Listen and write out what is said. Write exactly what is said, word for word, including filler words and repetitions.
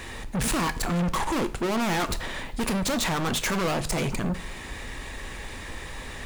In fact, I am quite worn out. You can judge how much trouble I've taken.